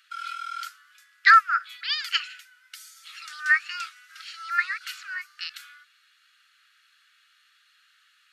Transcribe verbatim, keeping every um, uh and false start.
西に迷ってしまって。